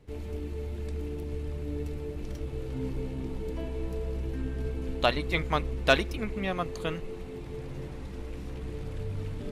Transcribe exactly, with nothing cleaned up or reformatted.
Da liegt irgendwann, da liegt irgendjemand drin.